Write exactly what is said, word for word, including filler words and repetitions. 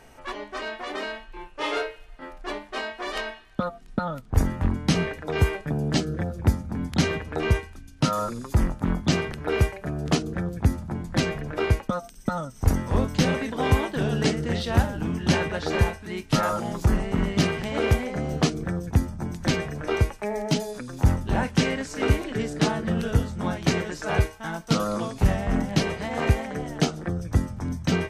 Au cœur vibrant de l'été jaloux, la vache s'applique à bronzer. La quai de cerises granuleuse, noyée de sac un peu trop clair.